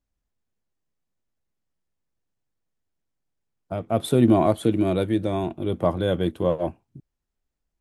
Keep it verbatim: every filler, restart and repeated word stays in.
A- Absolument, absolument. Ravi d'en reparler avec toi.